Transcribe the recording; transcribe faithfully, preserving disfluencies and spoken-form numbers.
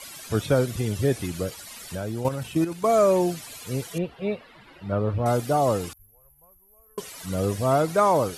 for seventeen fifty, but now you want to shoot a bow, eh, eh, eh. Another five dollars. Another five dollars.